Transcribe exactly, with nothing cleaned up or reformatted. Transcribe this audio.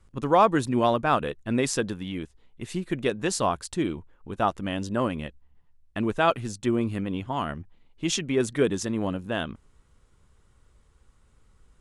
But the robbers knew all about it, and they said to the youth, "If he could get this ox too, without the man's knowing it, and without his doing him any harm, he should be as good as any one of them."